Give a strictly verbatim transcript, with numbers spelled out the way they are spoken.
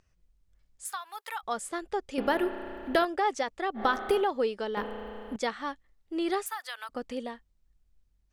ସମୁଦ୍ର ଅଶାନ୍ତ ଥିବାରୁ ଡଙ୍ଗା ଯାତ୍ରା ବାତିଲ ହୋଇଗଲା, ଯାହା ନିରାଶାଜନକ ଥିଲା।